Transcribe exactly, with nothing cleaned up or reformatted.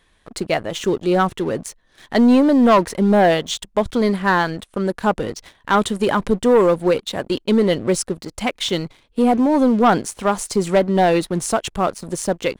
together shortly afterwards, and Newman Noggs emerged, bottle in hand, from the cupboard, out of the upper door of which, at the imminent risk of detection, he had more than once thrust his red nose when such parts of the subject